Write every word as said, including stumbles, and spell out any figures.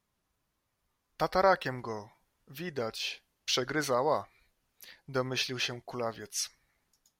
Tatarakiem go, widać, przegryzała! — domyślił się kulawiec.